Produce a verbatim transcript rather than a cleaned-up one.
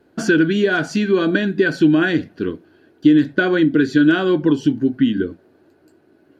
Servía asiduamente a su maestro, quien estaba impresionado por su pupilo.